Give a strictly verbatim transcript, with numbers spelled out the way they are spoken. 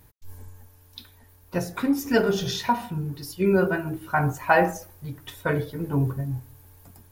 Das künstlerische Schaffen des jüngeren Frans Hals liegt völlig im Dunkeln.